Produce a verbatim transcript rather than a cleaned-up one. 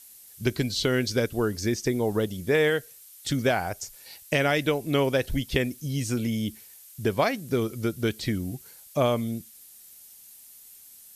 the concerns that were existing already there to that. And I don't know that we can easily divide the, the, the two. Um,